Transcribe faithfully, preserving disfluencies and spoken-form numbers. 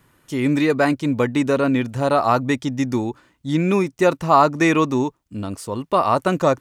ಕೇಂದ್ರೀಯ ಬ್ಯಾಂಕಿನ್ ಬಡ್ಡಿದರ ನಿರ್ಧಾರ ಆಗ್ಬೇಕಿದ್ದಿದ್ದು ಇನ್ನೂ ಇತ್ಯರ್ಥ ಆಗ್ದೇ ಇರೋದು ನಂಗ್ ಸ್ವಲ್ಪ ಆತಂಕ ಆಗ್ತಿದೆ.